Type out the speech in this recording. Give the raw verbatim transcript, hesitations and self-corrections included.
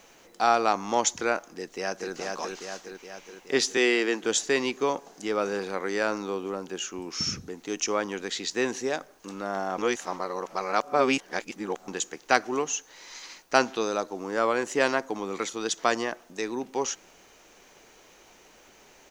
a la Mostra de Teatre Teatre. Este evento escénico lleva desarrollando durante sus veintiocho años de existencia una de espectáculos, tanto de la Comunidad Valenciana como del resto de España, de grupos